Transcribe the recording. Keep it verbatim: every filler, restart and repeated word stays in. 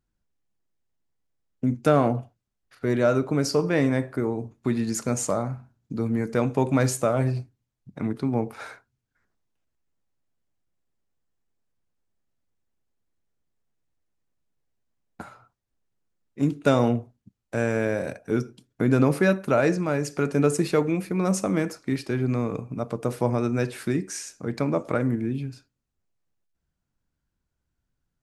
Então, o feriado começou bem, né? Que eu pude descansar, dormir até um pouco mais tarde. É muito bom. Então, é, eu, eu ainda não fui atrás, mas pretendo assistir algum filme lançamento que esteja no- na plataforma da Netflix ou então da Prime Videos.